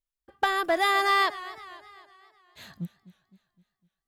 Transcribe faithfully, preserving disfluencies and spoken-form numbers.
ba ba da da